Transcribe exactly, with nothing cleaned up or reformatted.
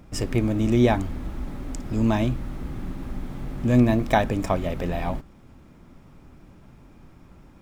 เสร็จพิมพ์วันนี้หรือยังรู้ไหมเรื่องนั้นกลายเป็นข่าวใหญ่ไปแล้ว